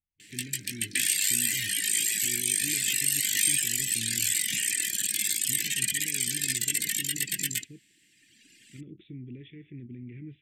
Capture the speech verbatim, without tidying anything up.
كلها ايه كلها وقال لك بتثبت ستين سبعين في المية. مثلا حاجه يعني بالنسبه لي اصلا انا بشوف الماتشات، انا اقسم بالله شايف ان بلينجهام